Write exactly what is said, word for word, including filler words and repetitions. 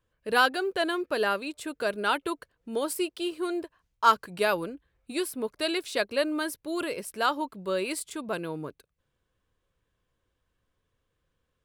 راگم تنم پلاوی چھُ کرناٹک موسیقی ہُنٛد اکھ گٮ۪وُن یُس مُختٔلِف شکلن منٛز پوٗرٕ اصلاحُک بٲعث چھُ بنیومُت۔